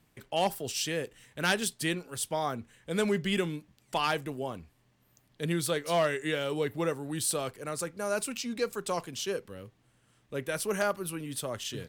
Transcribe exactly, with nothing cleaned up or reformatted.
awful shit, and I just didn't respond. And then we beat him five to one. And he was like, all right, yeah, like, whatever, we suck. And I was like, no, that's what you get for talking shit, bro. Like, that's what happens when you talk shit.